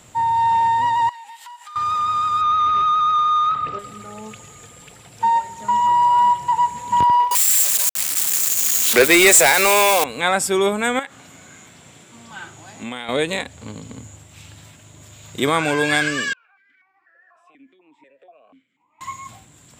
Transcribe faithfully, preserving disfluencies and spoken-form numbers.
Berarti ieu saanu ngalasuluhna mah? Emak we nya. Ieu mah mulungan sintung sintung.